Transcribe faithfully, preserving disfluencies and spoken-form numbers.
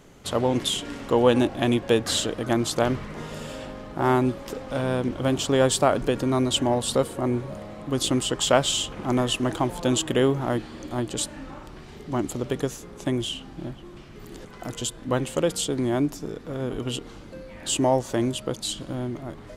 I won't go in any bids against them, and um, eventually I started bidding on the small stuff, and with some success, and as my confidence grew, I, I just went for the bigger th things. Yeah. I just went for it in the end. Uh, it was small things, but um, I,